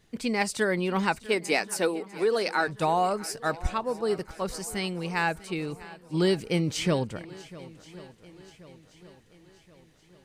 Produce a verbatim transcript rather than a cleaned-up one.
Empty nester, and you don't have kids yet. So really our dogs are probably the closest thing we have to live in children.